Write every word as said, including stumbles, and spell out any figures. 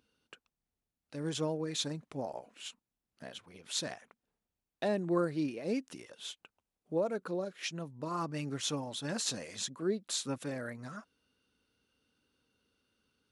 There is always Saint Paul's, as we have said. And were he atheist, what a collection of Bob Ingersoll's essays greets the faring eye.